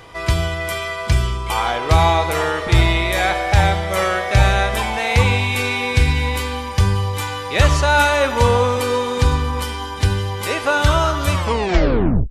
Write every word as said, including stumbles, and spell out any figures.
I'd rather be a hammer than a nail. Yes, I would.